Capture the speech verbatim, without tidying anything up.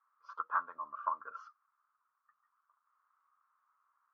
depending on the fungus.